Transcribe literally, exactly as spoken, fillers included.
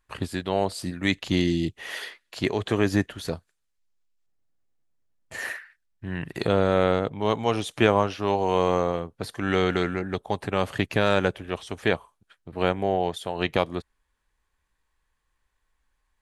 Président, c'est lui qui, qui autorisait tout ça. Hmm. Euh, moi, moi j'espère un jour, euh, parce que le, le, le le continent africain, elle a toujours souffert. Vraiment, si on regarde